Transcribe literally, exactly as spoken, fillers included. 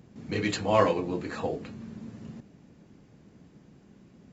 Maybe tomorrow it will be cold.